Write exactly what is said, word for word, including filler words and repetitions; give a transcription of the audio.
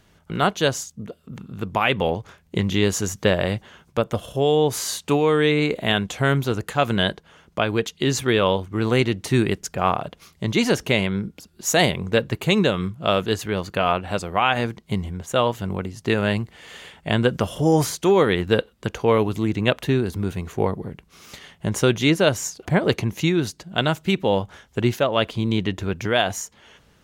not just the Bible in Jesus' day, but the whole story and terms of the covenant by which Israel related to its God. And Jesus came saying that the kingdom of Israel's God has arrived in himself and what he's doing, and that the whole story that the Torah was leading up to is moving forward. And so Jesus apparently confused enough people that he felt like he needed to address